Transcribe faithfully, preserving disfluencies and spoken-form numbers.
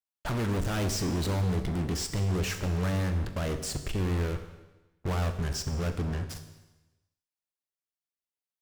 Covered with ice, it was only to be distinguished from land by its superior wildness and ruggedness.